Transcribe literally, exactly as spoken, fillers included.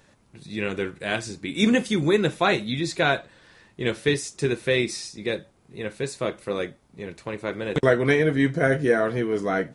you know, their asses beat. Even if you win the fight, you just got, you know, fist to the face. You got, you know, fist fucked for like, you know, twenty-five minutes. Like when they interviewed Pacquiao and he was like,